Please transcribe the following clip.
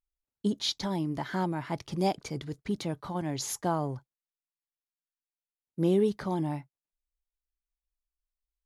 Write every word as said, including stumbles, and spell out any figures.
each time the hammer had connected with Peter Connor's skull. Mary Connor.